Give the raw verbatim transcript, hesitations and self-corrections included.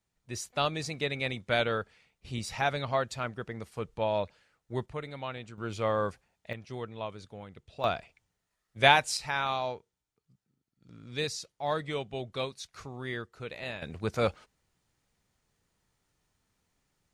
This thumb isn't getting any better. He's having a hard time gripping the football. We're putting him on injured reserve, and Jordan Love is going to play. That's how this arguable GOAT's career could end, with a